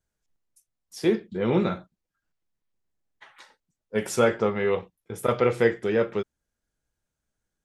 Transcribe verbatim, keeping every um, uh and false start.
Sí, de una. Exacto, amigo. Está perfecto. Ya pues.